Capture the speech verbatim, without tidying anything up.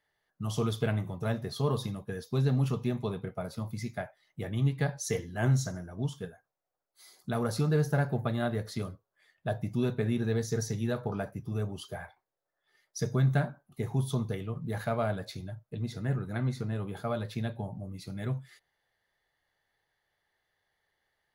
No solo esperan encontrar el tesoro, sino que después de mucho tiempo de preparación física y anímica, se lanzan en la búsqueda. La oración debe estar acompañada de acción. La actitud de pedir debe ser seguida por la actitud de buscar. Se cuenta que Hudson Taylor viajaba a la China, el misionero, el gran misionero, viajaba a la China como misionero